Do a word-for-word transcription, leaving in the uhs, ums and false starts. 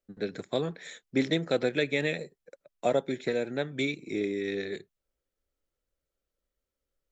falan. Bildiğim kadarıyla gene Arap ülkelerinden bir e,